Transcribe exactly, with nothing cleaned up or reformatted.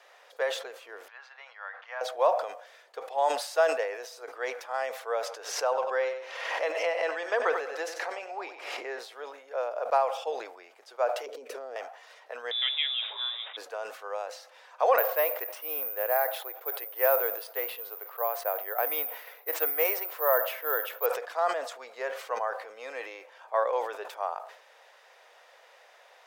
Especially if you're visiting, you're our guest. Welcome to Palm Sunday. This is a great time for us to celebrate. And, and, and remember that this coming week is really uh, about Holy Week. It's about taking time and remembering what is done for us. I want to thank the team that actually put together the Stations of the Cross out here. I mean, it's amazing for our church, but the comments we get from our community are over the top.